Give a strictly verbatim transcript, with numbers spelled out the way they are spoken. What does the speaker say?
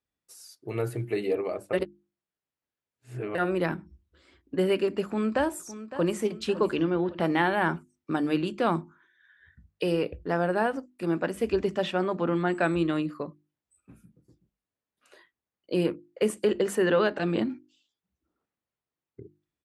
Una simple hierba, ¿sabes? Se va. Pero mira, desde que te juntás con ese chico que no me gusta nada, Manuelito, eh, la verdad que me parece que él te está llevando por un mal camino, hijo. Eh, ¿es, él, él se droga también?